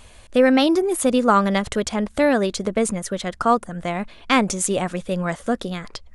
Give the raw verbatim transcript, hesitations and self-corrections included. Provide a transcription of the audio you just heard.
They remained in the city long enough to attend thoroughly to the business which had called them there, and to see everything worth looking at.